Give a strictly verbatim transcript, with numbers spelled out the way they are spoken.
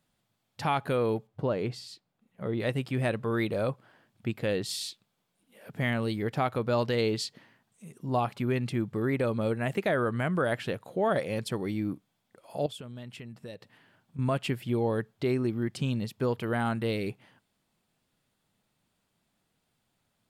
taco place, or I think you had a burrito, because apparently your Taco Bell days locked you into burrito mode. And I think I remember actually a Quora answer where you also mentioned that much of your daily routine is built around a